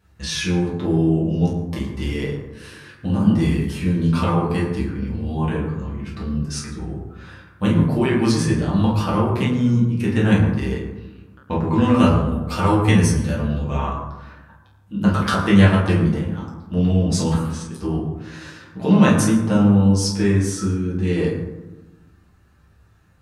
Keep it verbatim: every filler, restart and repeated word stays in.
しようと思っていて、もうなんで急にカラオケっていうふうに思われる方もいると思うんですけど、まあ、今こういうご時世であんまカラオケに行けてないので、まあ、僕の中のカラオケ熱みたいなものが、なんか勝手に上がってるみたいなものもそうなんですけど、この前ツイッターのスペースで、